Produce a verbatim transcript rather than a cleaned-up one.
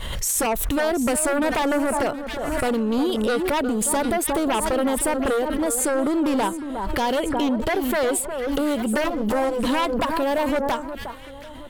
Software बसवण्यात आलं होतं, पण मी एका दिवसातच ते वापरण्याचा प्रयत्न सोडून दिला, कारण इंटरफेस एकदम गोंधळात टाकणारा होता.